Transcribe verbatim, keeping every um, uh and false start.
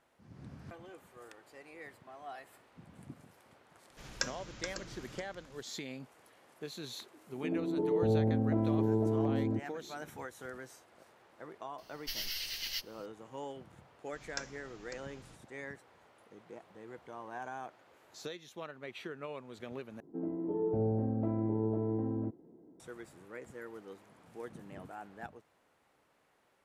I lived for ten years of my life. And all the damage to the cabin that we're seeing, this is the windows and the doors that got ripped off. It's all by, damaged by the Forest Service. Every, all, everything. So there's a whole porch out here with railings, stairs. They, they ripped all that out. So they just wanted to make sure no one was going to live in that. Service is right there where those boards are nailed on. And that was